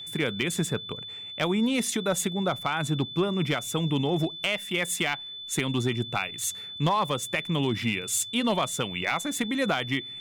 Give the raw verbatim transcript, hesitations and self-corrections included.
desse setor. É o início da segunda fase do plano de ação do novo F S A, sendo os editais Novas Tecnologias, Inovação e Acessibilidade